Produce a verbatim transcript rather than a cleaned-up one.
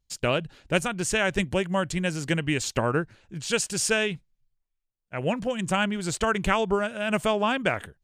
stud. That's not to say I think Blake Martinez is going to be a starter. It's just to say at one point in time he was a starting caliber N F L linebacker.